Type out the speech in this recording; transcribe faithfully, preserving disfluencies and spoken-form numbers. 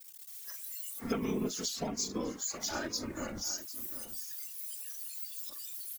The moon is responsible for tides on Earth.